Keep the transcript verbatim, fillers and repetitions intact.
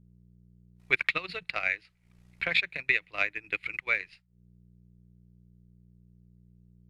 With closer ties, pressure can be applied in different ways.